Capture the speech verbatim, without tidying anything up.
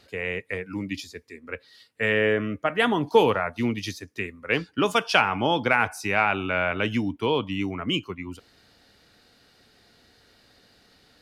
che è l'undici settembre. Eh, parliamo ancora di undici settembre, lo facciamo grazie all'aiuto di un amico di Usa